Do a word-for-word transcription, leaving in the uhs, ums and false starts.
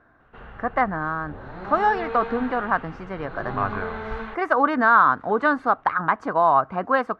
그때는 토요일도 등교를 하던 시절이었거든요. 맞아요. 그래서 우리는 오전 수업 딱 마치고 대구에서